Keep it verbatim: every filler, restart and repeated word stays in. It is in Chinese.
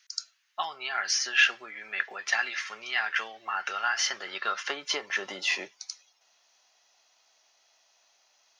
奥尼尔斯是位于美国加利福尼亚州马德拉县的一个非建制地区。